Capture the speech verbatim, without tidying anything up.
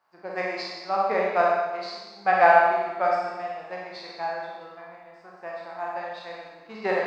Ezek is napjainkat, és megállapítjuk azt, hogy mennyi az egészségkáros adott, meg mennyi a szociálisan hátrányos helyzetű kisgyerek,